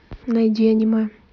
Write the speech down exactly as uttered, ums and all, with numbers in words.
найди аниме